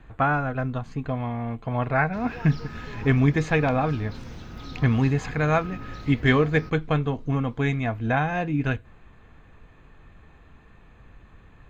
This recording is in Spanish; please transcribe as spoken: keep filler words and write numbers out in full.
hablando así como, como raro, es muy desagradable. Es muy desagradable y peor después cuando uno no puede ni hablar y